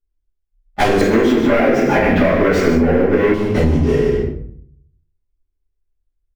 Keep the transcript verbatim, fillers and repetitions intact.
I was first surprised I could talk wrestling all day and day.